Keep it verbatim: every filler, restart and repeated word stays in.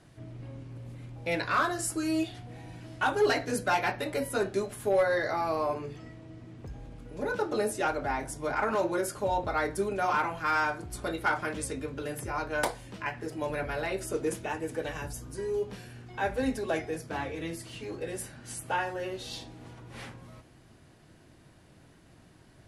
And honestly, I really like this bag. I think it's a dupe for um what are the Balenciaga bags, but I don't know what it's called, but I do know I don't have twenty-five hundred to give Balenciaga at this moment in my life, so this bag is gonna have to do. I really do like this bag. It is cute, it is stylish.